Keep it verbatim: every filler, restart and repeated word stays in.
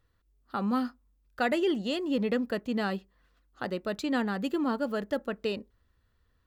அம்மா, கடையில் ஏன் என்னிடம் கத்தினாய்? அதைப் பற்றி நான் அதிகமாக வருத்தப்பட்டேன்.